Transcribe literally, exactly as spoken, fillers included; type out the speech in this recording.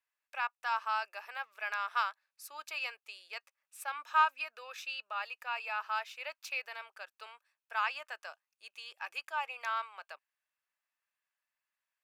प्राप्ताः गहनव्रणाः सूचयन्ति यत् सम्भाव्यदोषी बालिकायाः शिरच्छेदनं कर्तुं प्रायतत इति अधिकारिणां मतम्।